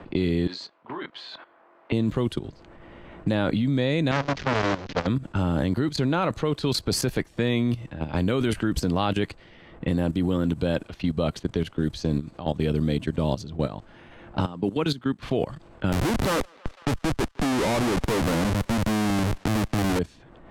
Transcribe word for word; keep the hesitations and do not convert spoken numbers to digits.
is groups in Pro Tools. Now, you may not be familiar with them, uh, and groups are not a Pro Tools specific thing. Uh, I know there's groups in Logic, and I'd be willing to bet a few bucks that there's groups in all the other major D A Ws as well. Uh, but what is a group for? Uh, groups are specific to audio programs with